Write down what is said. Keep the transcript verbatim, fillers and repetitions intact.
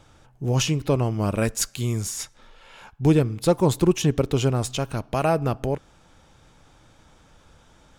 Washingtonom Redskins. Budem celkom stručný, pretože nás čaká parádna por...